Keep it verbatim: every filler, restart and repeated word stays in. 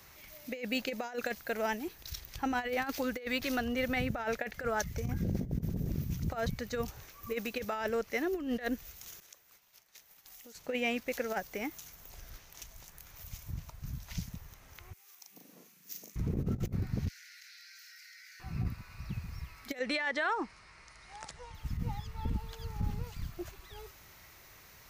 Baby के बाल cut करवाने। हमारे यहाँ कुलदेवी के मंदिर में ही बाल कट करवाते हैं। फर्स्ट जो बेबी के बाल होते हैं ना, मुंडन, उसको यहीं पे करवाते हैं। जल्दी आ जाओ।